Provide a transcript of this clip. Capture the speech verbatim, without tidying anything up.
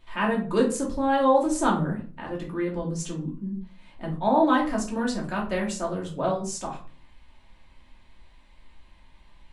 "Had a good supply all the summer," added agreeable Mister Wootten, "and all my customers have got their cellars well stocked."